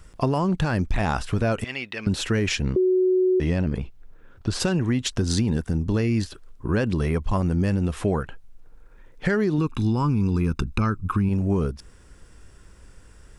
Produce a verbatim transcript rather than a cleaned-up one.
A long time passed without any demonstration of the enemy. The sun reached the zenith and blazed redly upon the men in the fort. Harry looked longingly at the dark green woods.